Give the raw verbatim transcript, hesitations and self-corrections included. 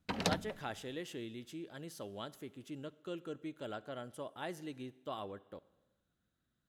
ताचे खाशेले शैलीची आनी संवादफेकीची नक्कल करपी कलाकारांचो आयज लेगीत तो आवडटो.